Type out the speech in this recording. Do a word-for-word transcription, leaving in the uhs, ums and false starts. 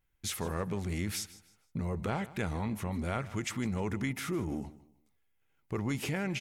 for our beliefs, nor back down from that which we know to be true. But we can